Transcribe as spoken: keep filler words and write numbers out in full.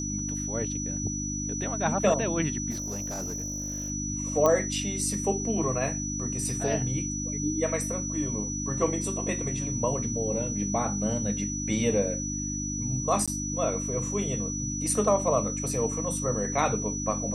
Muito forte, cara. Eu tenho uma garrafa então, até hoje de pisco lá em casa, cara. Forte se for puro, né? Porque se for é. um mix, aí é mais tranquilo. Porque o mix eu tomei, tomei de limão, de morango, de banana, de pera. Nossa, mano, eu fui, eu fui indo. Isso que eu tava falando, tipo assim, eu fui no supermercado pra, pra comprar